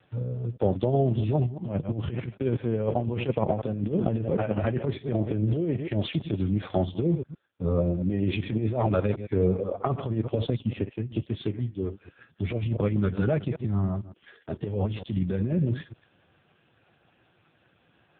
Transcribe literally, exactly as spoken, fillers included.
euh, pendant dix ans. Voilà. Donc j'ai fait embaucher par Antenne deux. À l'époque, à l'époque c'était Antenne deux, et puis ensuite c'est devenu France deux. Euh, mais j'ai fait mes armes avec euh, un premier procès qui, était, qui était celui de, de Georges Ibrahim Abdallah, qui était un, un terroriste libanais. Donc,